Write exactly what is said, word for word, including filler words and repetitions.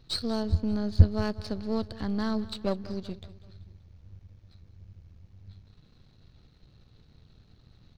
Шла называться «Вот она у тебя будет».